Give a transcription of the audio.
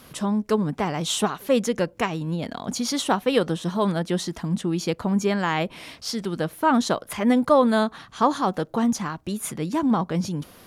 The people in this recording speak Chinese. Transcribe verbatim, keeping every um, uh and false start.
充跟我们带来耍废这个概念哦。其实耍废有的时候呢，就是腾出一些空间来，适度的放手，才能够呢好好的观察彼此的样貌跟兴趣。